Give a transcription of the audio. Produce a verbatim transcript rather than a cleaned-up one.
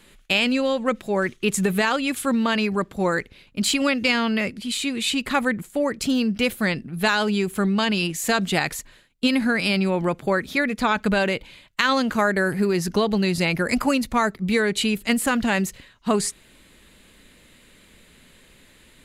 annual report. It's the value for money report. And she went down, she, she covered fourteen different value for money subjects in her annual report. Here to talk about it, Alan Carter, who is Global News anchor and Queen's Park bureau chief and sometimes host